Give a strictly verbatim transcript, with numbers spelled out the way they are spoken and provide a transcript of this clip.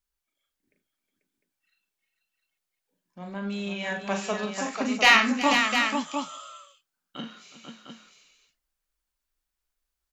Mamma mia, è passato un sacco di tempo.